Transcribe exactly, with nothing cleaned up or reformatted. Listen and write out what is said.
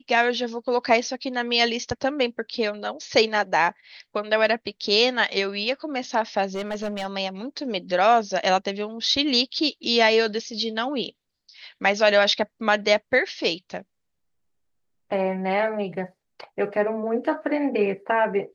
Legal, eu já vou colocar isso aqui na minha lista também, porque eu não sei nadar. Quando eu era pequena, eu ia começar a fazer, mas a minha mãe é muito medrosa, ela teve um chilique e aí eu decidi não ir. Mas olha, eu acho que é uma ideia perfeita. É, né, amiga? Eu quero muito aprender, sabe?